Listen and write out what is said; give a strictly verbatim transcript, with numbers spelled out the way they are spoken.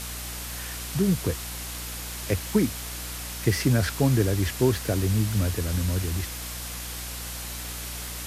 Dunque, è qui che si nasconde la risposta all'enigma della memoria di